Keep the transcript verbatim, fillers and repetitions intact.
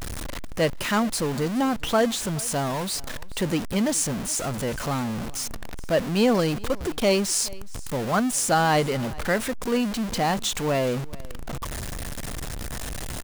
that counsel did not pledge themselves to the innocence of their clients, but merely put the case for one side in a perfectly detached way,